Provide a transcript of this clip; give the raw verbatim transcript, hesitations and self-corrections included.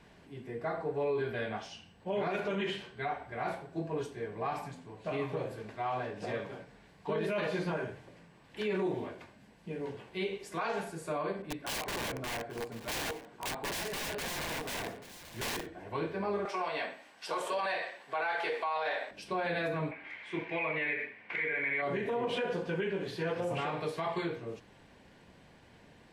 itekako volili da je naša. Ovo eto ništa. Gradsko kupalište je vlasništvo hidrocentrale Đerdap. Koji izrazi znaju? I Rugle. I slaže se sa ovim i ako na hidrocentralu, ako ne ljudi, vodite malo računa o njemu. Što su one barake pale, što je, ne znam, su polomljeni privremeni objekti. Vi tamo šetate, videli ste, ja tamo šetate. Znam to svako jutro.